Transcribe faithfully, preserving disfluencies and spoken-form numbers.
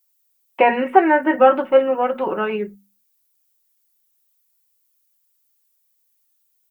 كان لسه منزل برضو فيلم برضو قريب.